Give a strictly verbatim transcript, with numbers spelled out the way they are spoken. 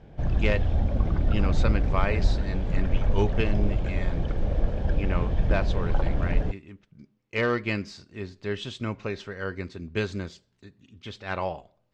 get, you know, some advice and, and be open and, you know, that sort of thing, right? It, it, arrogance is, there's just no place for arrogance in business, it, just at all.